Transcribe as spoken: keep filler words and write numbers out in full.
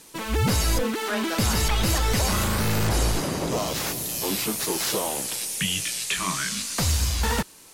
Love, Uncensored Sound, Beat Time.